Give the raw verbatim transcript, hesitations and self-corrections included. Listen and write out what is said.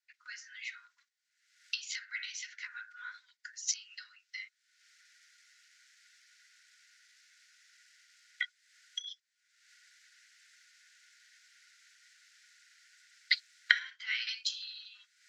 qualquer coisa no jogo. E se eu perdesse, eu ficava maluca, sem doida. Ah, tá, é de